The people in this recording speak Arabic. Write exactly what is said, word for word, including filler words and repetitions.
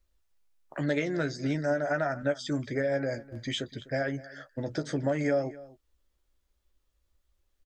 كنا جايين نازلين، انا انا عن نفسي قمت جاي قالع التيشيرت بتاعي ونطيت في الميه.